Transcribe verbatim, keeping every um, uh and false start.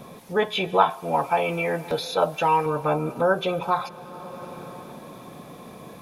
Ritchie Blackmore pioneered the subgenre by merging classical